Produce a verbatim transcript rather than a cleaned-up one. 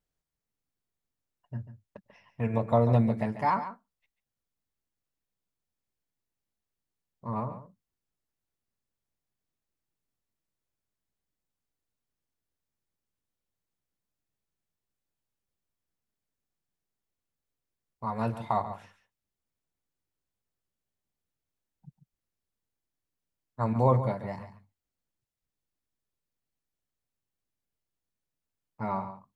المكرونة مكلكعة. اه. وعملت حار. همبرجر يعني. اه.